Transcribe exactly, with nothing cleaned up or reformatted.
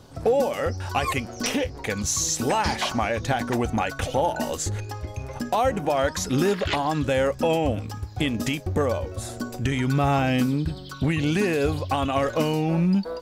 Or I can kick and slash my attacker with my claws. Aardvarks live on their own in deep burrows. Do you mind? We live on our own.